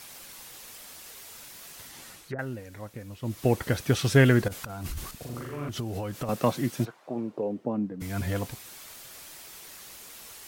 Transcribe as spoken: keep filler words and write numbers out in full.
Jälleenrakennus on podcast, jossa selvitetään, kuinka Joensuu hoitaa taas itsensä kuntoon pandemian helpottua.